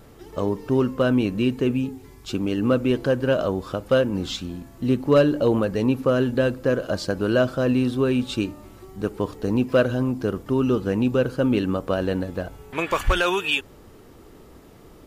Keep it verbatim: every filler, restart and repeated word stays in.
او ټول پام یې دې ته وي چې میلمه بې قدره او خفه نشي. لیکوال او مدني فعال ډاکټر اسدالله خالیز وایي چې د پښتني فرهنګ تر ټولو غني برخه میلمه پالنه ده. موږ په خپله وږي